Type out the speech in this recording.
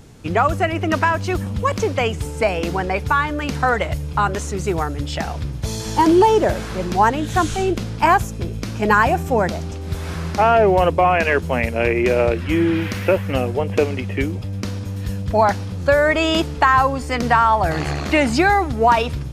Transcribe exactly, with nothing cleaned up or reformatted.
knows anything about you? What did they say when they finally heard it on the Susie Orman Show? And later, been wanting something? Asked me, can I afford it? I want to buy an airplane, a uh, used Cessna one seventy-two. For thirty thousand dollars. Does your wife